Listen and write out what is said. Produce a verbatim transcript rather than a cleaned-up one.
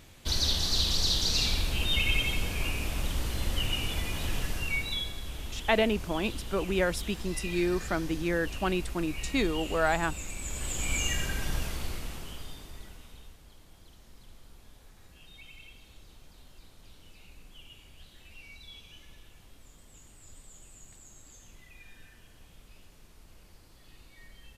At any point, but we are speaking to you from the year twenty twenty-two, where I have...